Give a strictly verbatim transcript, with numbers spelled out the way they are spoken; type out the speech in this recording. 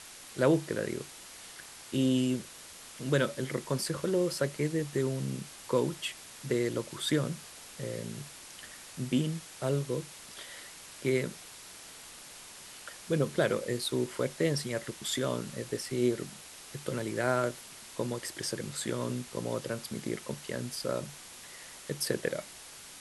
la búsqueda, digo. Y bueno, el ro- consejo lo saqué desde un coach de locución, eh, Bean algo, que, bueno, claro, es su fuerte es enseñar locución, es decir, tonalidad, cómo expresar emoción, cómo transmitir confianza, etcétera.